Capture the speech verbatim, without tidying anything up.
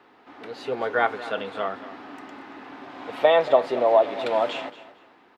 Let's see what my graphics settings are. The fans don't seem to like it too much.